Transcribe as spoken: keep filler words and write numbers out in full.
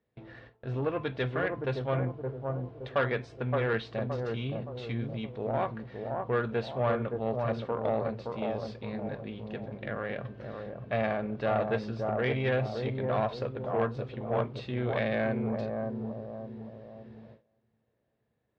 is a little bit different. Little bit this, different. One this one targets the nearest entity to the block, where this one will test for all entities in the given area. And uh, this is the radius. You can offset the chords if you want to, and